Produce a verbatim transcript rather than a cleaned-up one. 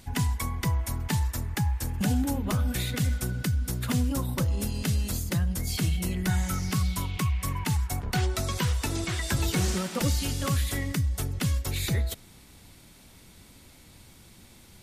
东西都是